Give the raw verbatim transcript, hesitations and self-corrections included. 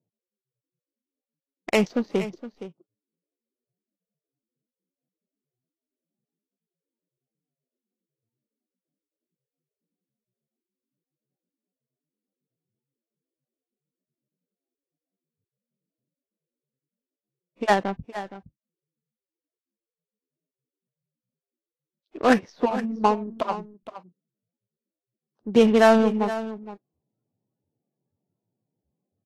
Eso sí. Eso sí. Claro, claro. Uy, es un montón. diez grados es un montón.